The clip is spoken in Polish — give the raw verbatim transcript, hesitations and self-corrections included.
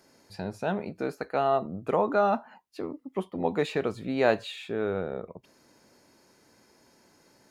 sensem i to jest taka droga, gdzie po prostu mogę się rozwijać.